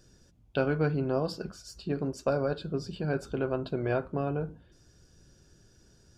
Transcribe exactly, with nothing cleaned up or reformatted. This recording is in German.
Darüber hinaus existieren zwei weitere sicherheitsrelevante Merkmale.